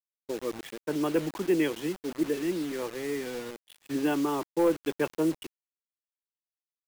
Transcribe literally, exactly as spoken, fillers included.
pour euh, boucher. Ça demandait beaucoup d'énergie. Au bout de la ligne, il y aurait euh, suffisamment pas de personnes qui